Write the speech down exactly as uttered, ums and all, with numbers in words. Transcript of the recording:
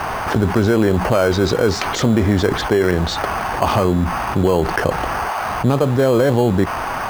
for the Brazilian players as, as somebody who's experienced a home World Cup. Not at their level,